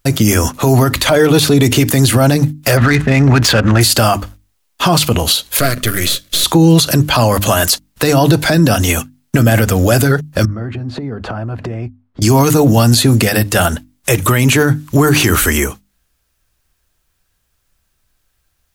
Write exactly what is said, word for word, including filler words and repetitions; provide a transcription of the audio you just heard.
like you, who work tirelessly to keep things running, everything would suddenly stop. Hospitals, factories, schools, and power plants, they all depend on you. No matter the weather, emergency, or time of day, you're the ones who get it done. At Grainger, we're here for you.